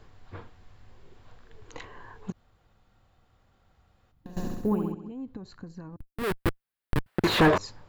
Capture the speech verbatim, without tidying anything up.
Ой, я не то сказала. Сейчас.